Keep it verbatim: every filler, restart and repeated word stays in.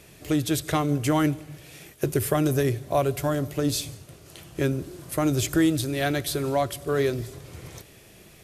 Please just come join at the front of the auditorium, please, in front of the screens in the annex in Roxbury. And